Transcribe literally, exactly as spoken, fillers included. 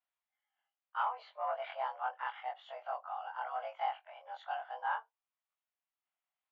A oes modd i chi anfon achub swyddogol ar ôl ei dderbyn os gwelwch yn dda?